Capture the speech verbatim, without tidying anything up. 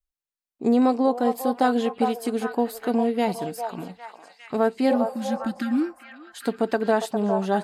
Не могло кольцо также перейти к Жуковскому и Вяземскому. Во-первых, уже потому, что по тогдашнему ужасному